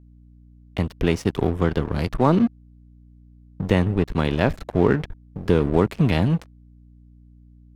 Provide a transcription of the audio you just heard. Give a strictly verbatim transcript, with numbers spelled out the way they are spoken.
and place it over the right one. Then with my left cord, the working end,